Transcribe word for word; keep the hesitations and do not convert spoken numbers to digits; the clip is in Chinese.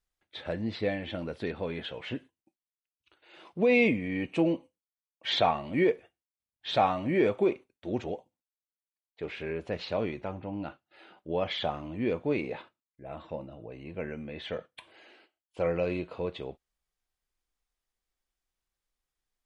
陈先生的最后一首诗：微雨中赏月，赏月桂独酌。就是在小雨当中啊，我赏月桂呀、啊，然后呢，我一个人没事儿，滋了一口酒。